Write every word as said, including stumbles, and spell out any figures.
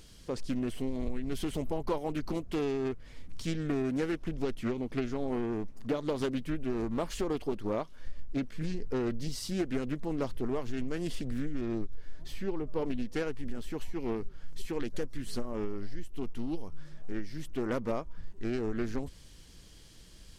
parce qu'ils ne sont, ils ne se sont pas encore rendus compte euh, qu'il euh, n'y avait plus de voitures. Donc les gens euh, gardent leurs habitudes, euh, marchent sur le trottoir. Et puis euh, d'ici, eh bien, du pont de l'Arteloire, j'ai une magnifique vue euh, sur le port militaire et puis bien sûr sur euh, sur les Capucins, euh, juste autour et juste là-bas. Et euh, les gens